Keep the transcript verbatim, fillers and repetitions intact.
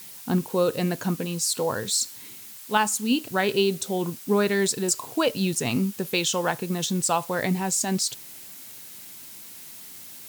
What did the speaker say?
unquote, in the company's stores. Last week, Rite Aid told Reuters it has quit using the facial recognition software and has since